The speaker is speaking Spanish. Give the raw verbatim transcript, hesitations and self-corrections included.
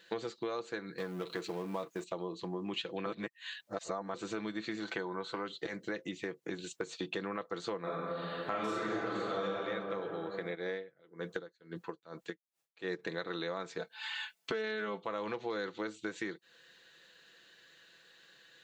Estamos escudados en, en lo que somos más, estamos, somos mucha, uno, hasta más es muy difícil que uno solo entre y se, se especifique en una persona, a no ser que una persona de alerta o, o genere alguna interacción importante que tenga relevancia, pero para uno poder pues decir